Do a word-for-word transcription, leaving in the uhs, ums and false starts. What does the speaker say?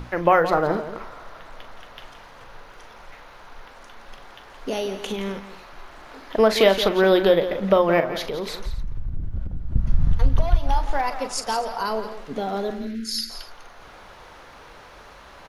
And bars on it. Yeah, you can't. Unless you have some really good bow and arrow skills. I'm going up where I could scout out the other ones.